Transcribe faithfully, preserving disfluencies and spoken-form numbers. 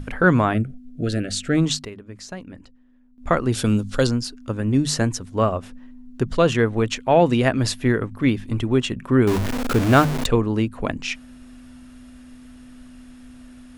but her mind was in a strange state of excitement, partly from the presence of a new sense of love, the pleasure of which all the atmosphere of grief into which it grew could not totally quench.